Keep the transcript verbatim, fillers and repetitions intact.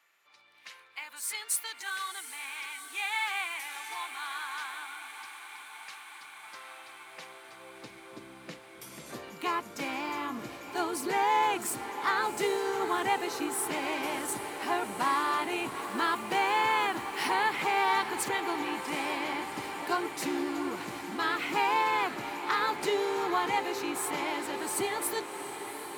Ever since the dawn of man, yeah, woman. Goddamn those legs, I'll do whatever she says. Her body, my bed, her hair could strangle me dead. Go to my head, I'll do whatever she says. Ever since the